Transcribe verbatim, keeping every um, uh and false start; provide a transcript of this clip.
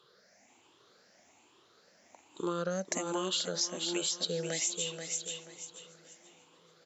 марат и маша совместимость